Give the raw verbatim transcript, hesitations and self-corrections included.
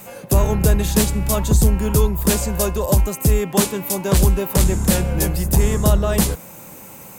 Warum deine schlechten Punches ungelogen fressen? Weil du auch das Teebeuteln von der Runde von dem Pen nimmst. Die Themen allein